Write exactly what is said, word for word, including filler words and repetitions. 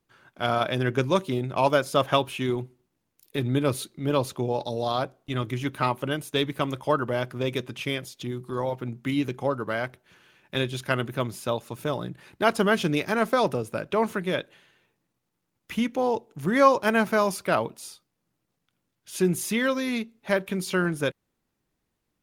uh, and they're good looking, all that stuff helps you in middle middle school a lot. You know, gives you confidence. They become the quarterback. They get the chance to grow up and be the quarterback, and it just kind of becomes self-fulfilling. Not to mention the N F L does that. Don't forget, people, real N F L scouts, sincerely had concerns that